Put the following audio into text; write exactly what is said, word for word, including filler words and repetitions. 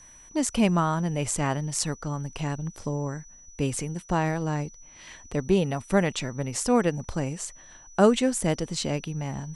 Darkness came on, and they sat in a circle on the cabin floor, facing the firelight. There being no furniture of any sort in the place, Ojo said to the Shaggy Man,